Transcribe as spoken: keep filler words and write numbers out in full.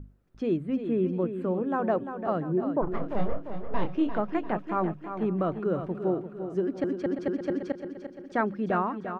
Chỉ duy trì một số lao động ở những bộ phận để khi có khách đặt phòng thì mở cửa phục vụ, giữ chữ chữ chữ chữ chữ. Trong khi đó,